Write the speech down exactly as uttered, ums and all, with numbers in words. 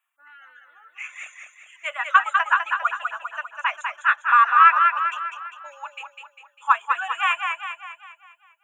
เดี๋ยวเดี๋ยวถ้าเป็นจัดที่หัวหินแล้วคุณจะใส่ชุดหางปลาล่างแล้วก็ติดติดปูติดติดหอยด้วยไง